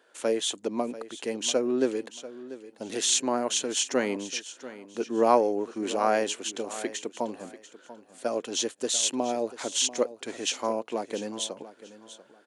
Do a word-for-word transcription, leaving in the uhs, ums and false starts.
The face of the monk became so livid, and his smile so strange, that Raoul, whose eyes were still fixed upon him, felt as if this smile had struck to his heart like an insult.